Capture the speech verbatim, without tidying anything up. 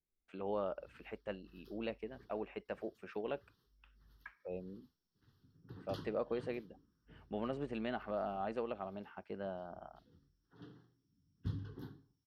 في اللي هو في الحتة الأولى كده، في أول حتة فوق في شغلك، فاهمني؟ فبتبقى كويسة جدا. بمناسبة المنح بقى، عايز أقول لك على منحة كده.